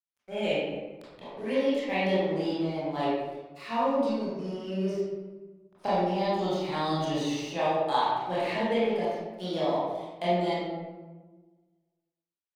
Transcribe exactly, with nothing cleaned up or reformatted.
big, but really trying to lean in like, how do these financial challenges show up? Like, how do they make us feel? And then